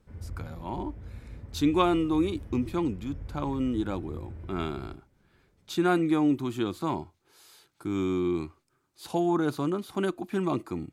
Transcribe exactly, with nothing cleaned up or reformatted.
있을까요? 진관동이 은평 뉴타운이라고요. 예. 친환경 도시여서 그 서울에서는 손에 꼽힐 만큼